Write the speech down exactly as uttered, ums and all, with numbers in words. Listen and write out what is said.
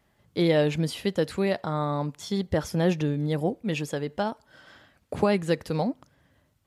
Et euh, je me suis fait tatouer un petit personnage de Miro, mais je savais pas quoi exactement.